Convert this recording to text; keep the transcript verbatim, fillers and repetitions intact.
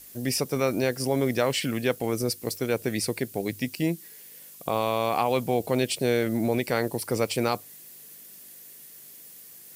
by sa teda nejak zlomili ďalší ľudia, povedzme z prostredia tej vysokej politiky, uh, alebo konečne Monika Jankovská začne na